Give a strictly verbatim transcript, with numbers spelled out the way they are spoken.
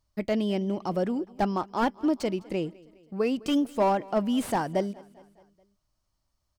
ಘಟನೆಯನ್ನು ಅವರು ತಮ್ಮ ಆತ್ಮಚರಿತ್ರೆ ವೈಟಿಂಗ್ ಫಾರ್ ಅ ವೀಸಾದಲ್ಲಿ